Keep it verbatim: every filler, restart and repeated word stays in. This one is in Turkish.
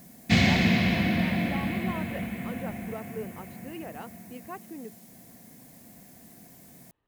Ancak kuraklığın açtığı yara birkaç günlük